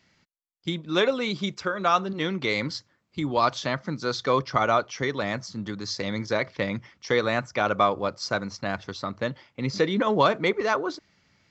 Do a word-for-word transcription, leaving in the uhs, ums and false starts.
He literally, he turned on the noon games. He watched San Francisco trot out Trey Lance and do the same exact thing. Trey Lance got about, what, seven snaps or something. And he said, you know what? Maybe that was